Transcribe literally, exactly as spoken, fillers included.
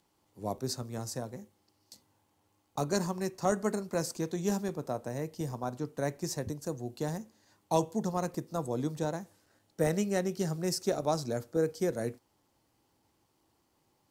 वापस हम यहाँ से आ गए। अगर हमने थर्ड बटन प्रेस किया तो ये हमें बताता है कि हमारी जो ट्रैक की सेटिंग्स है वो क्या है, आउटपुट हमारा कितना वॉल्यूम जा रहा है। पैनिंग यानी कि हमने इसकी आवाज़ लेफ्ट पे रखी है, राइट